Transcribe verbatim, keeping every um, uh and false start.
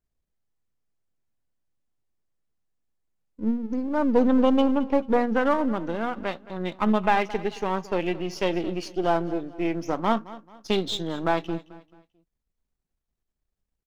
Imm, bilmem, benim deneyimin pek benzer olmadı ya ve, hani, ama belki de şu an söylediği şeyle ilişkilendirdiğim zaman şeyi düşünüyorum belki